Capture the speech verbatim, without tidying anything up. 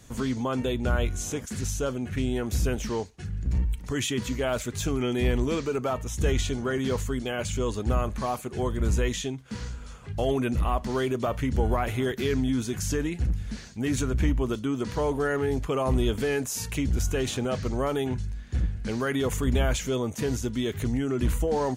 every Monday night, six to seven p.m. Central. Appreciate you guys for tuning in. A little bit about the station. Radio Free Nashville is a nonprofit organization owned and operated by people right here in Music City. And these are the people that do the programming, put on the events, keep the station up and running. And Radio Free Nashville intends to be a community forum